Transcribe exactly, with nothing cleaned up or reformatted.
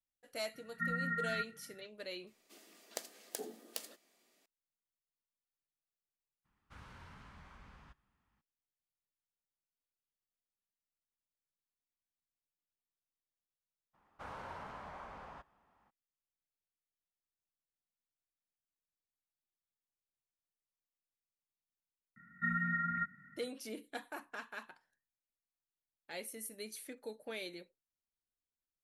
Até tem uma que tem um hidrante, lembrei. Entendi. Aí você se identificou com ele.